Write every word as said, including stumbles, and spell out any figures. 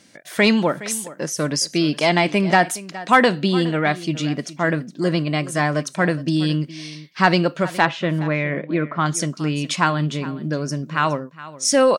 frameworks, frameworks so to speak. So to and I think, and that's, I think that's part of being part of a refugee, refugee, that's part of living in exile, that's part of being, having a profession where you're constantly challenging those in power. So